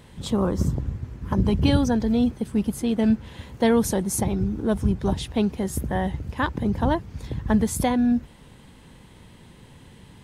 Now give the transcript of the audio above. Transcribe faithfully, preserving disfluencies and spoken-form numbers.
chores. And the gills underneath, if we could see them, they're also the same lovely blush pink as the cap in colour. And the stem